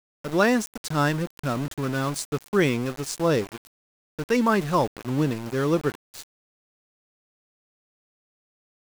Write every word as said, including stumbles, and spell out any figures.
At last the time had come to announce the freeing of the slaves, that they might help in winning their liberties.